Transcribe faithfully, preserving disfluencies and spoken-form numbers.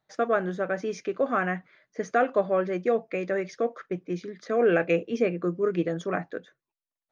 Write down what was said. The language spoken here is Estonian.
vabandus aga siiski kohane, sest alkohoolseid jooke ei tohiks kokpitis üldse ollagi, isegi kui purgid on suletud.